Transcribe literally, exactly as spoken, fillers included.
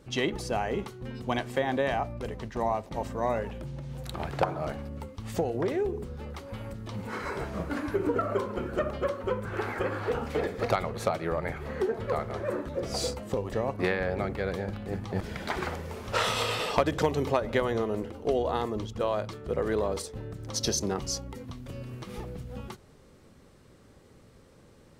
Jeep say when it found out that it could drive off-road? I don't know. Four-wheel? I don't know what to say to you, Ronnie. Don't know. Four-wheel drive? Yeah, no, I get it, yeah, yeah, yeah. I did contemplate going on an all-almond diet, but I realised it's just nuts.